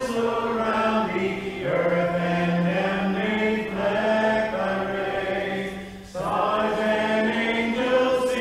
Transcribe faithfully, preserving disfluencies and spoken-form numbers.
Surround the earth and them reflect thy rays. Stars and angels